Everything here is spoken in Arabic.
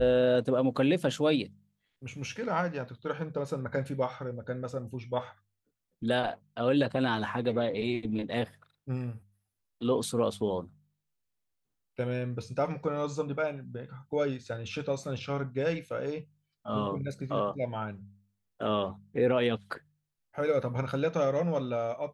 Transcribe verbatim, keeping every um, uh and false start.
تبقى مكلفة شوية. مش مشكله عادي يعني، تقترح انت مثلا مكان فيه بحر، مكان مثلا ما فيهوش بحر. لا اقول لك انا على حاجة بقى ايه من الاخر. امم. الاقصر واسوان. تمام، بس انت عارف ممكن ننظم دي بقى يعني كويس، يعني الشتاء اصلا الشهر الجاي فايه، ممكن اه ناس كتير اه تطلع معانا. اه ايه رأيك؟ حلو، طب هنخليها طيران ولا